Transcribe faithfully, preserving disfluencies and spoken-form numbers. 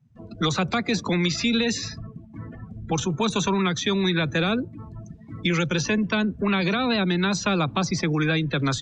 Los ataques con misiles, por supuesto, son una acción unilateral y representan una grave amenaza a la paz y seguridad internacional.